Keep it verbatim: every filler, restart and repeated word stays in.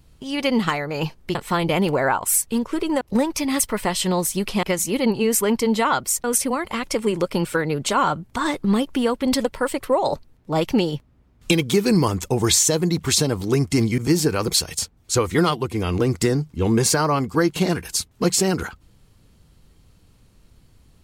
You didn't hire me. You can't find anywhere else, including the LinkedIn has professionals you can't because you didn't use LinkedIn Jobs. Those who aren't actively looking for a new job, but might be open to the perfect role, like me. In a given month, over seventy percent of LinkedIn you visit other sites. So if you're not looking on LinkedIn, you'll miss out on great candidates like Sandra.